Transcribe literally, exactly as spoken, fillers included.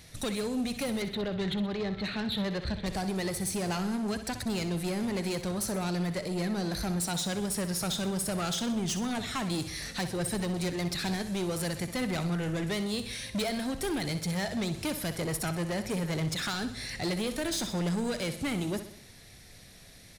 قل يوم بكامل ترى الجمهورية امتحان شهادة ختم التعليم الأساسي العام والتقنية النوفيام الذي يتواصل على مدى أيام الخامس عشر والسادس عشر والسابع عشر من جوان الحالي، حيث أفاد مدير الامتحانات بوزارة التربية عمر البلباني بأنه تم الانتهاء من كافة الاستعدادات لهذا الامتحان الذي يترشح له اثنان